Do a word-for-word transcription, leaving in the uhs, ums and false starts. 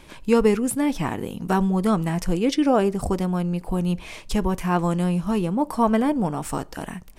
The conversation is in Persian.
یا به روز نکرده ایم و مدام نتایجی را عید خودمان می کنیم که با توانایی های ما کاملا منافات دارند.